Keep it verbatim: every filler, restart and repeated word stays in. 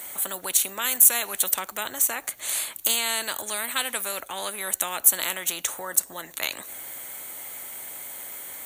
in a witchy mindset, which I'll talk about in a sec, and learn how to devote all of your thoughts and energy towards one thing.